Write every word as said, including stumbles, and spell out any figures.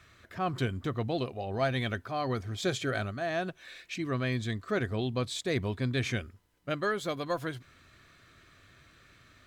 Compton took a bullet while riding in a car with her sister and a man. She remains in critical but stable condition. Members of the Murfreesboro